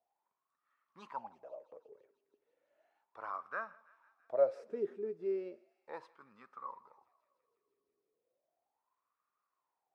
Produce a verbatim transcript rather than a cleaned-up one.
Никому не давал покоя. Правда, простых людей Эспен не трогал.